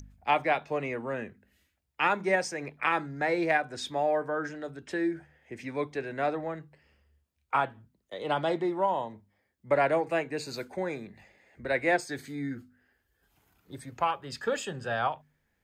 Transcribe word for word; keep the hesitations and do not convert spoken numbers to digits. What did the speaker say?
I've got plenty of room. I'm guessing I may have the smaller version of the two. If you looked at another one, I and I may be wrong, but I don't think this is a queen. But I guess if you if you pop these cushions out,